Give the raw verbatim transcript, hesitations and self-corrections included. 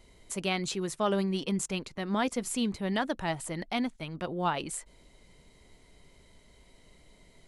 Again, she was following the instinct that might have seemed to another person anything but wise.